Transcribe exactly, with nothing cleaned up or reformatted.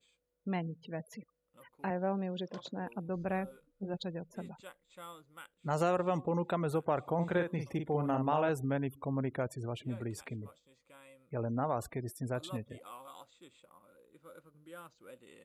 meniť veci. A je veľmi užitočné a dobré začať od seba. Na záver vám ponúkame zo pár konkrétnych tipov na malé zmeny v komunikácii s vašimi blízkymi. Je len na vás, kedy s tým začnete.